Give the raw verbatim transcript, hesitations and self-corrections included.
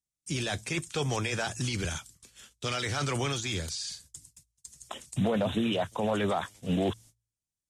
y la criptomoneda Libra. Don Alejandro, buenos días. Buenos días, ¿cómo le va? Un gusto.